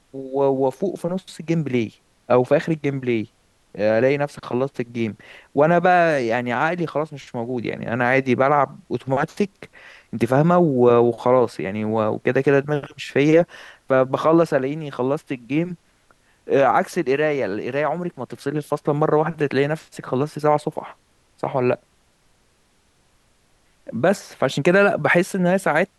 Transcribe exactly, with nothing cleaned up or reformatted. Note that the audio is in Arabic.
و- وافوق في نص الجيم بلاي او في اخر الجيم بلاي، الاقي نفسي خلصت الجيم، وانا بقى يعني عقلي خلاص مش موجود، يعني انا عادي بلعب اوتوماتيك، انت فاهمه، و- وخلاص يعني، و- وكده كده دماغي مش فيا، فبخلص الاقيني خلصت الجيم. آه، عكس القرايه، القرايه عمرك ما تفصلي الفصل مره واحده تلاقي نفسك خلصتي سبع صفح، صح ولا لا؟ بس فعشان كده لا، بحس ان هي ساعات